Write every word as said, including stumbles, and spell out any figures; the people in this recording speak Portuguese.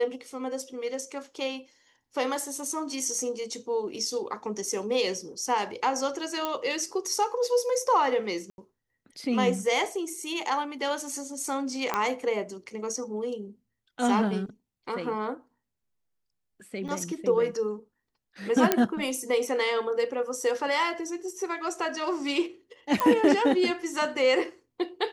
lembro que foi uma das primeiras que eu fiquei. Foi uma sensação disso, assim, de tipo, isso aconteceu mesmo, sabe? As outras eu, eu escuto só como se fosse uma história mesmo. Mas Sim. essa em si, ela me deu essa sensação de, ai, credo, que negócio ruim, Aham. sabe? Sei. Aham. Sei Nossa, bem, que sei bem. doido. Mas olha que coincidência, né? Eu mandei pra você, eu falei, ah, eu tenho certeza que você vai gostar de ouvir. Aí eu já vi a pisadeira.